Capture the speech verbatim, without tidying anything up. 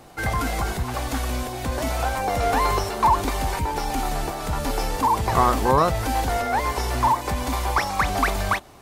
Alright, well that